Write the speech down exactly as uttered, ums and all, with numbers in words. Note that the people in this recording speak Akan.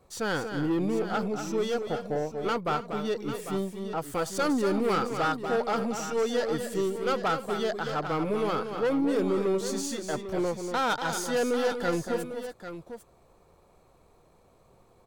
sa mienu ahosuo yɛ kɔkɔɔ na baako yɛ efi afa sa mienu a baako ahosuo yɛ efi na baako yɛ ahabanmono a wɔn mienu no sisi ɛpono a aseɛ no yɛ kanko